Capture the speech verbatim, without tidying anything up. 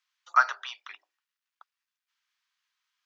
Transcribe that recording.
other people.